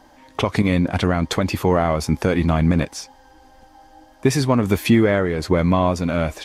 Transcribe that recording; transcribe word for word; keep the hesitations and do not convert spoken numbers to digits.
clocking in at around twenty-four hours and thirty-nine minutes. This is one of the few areas where Mars and Earth